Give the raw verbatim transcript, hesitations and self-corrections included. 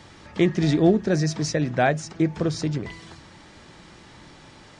entre outras especialidades e procedimentos.